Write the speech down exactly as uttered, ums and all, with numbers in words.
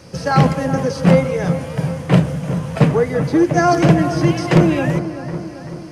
South end of the stadium, where your two thousand sixteen